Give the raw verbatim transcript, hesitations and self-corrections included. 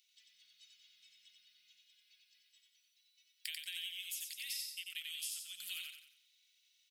Когда явился князь и привел с собой гвардию,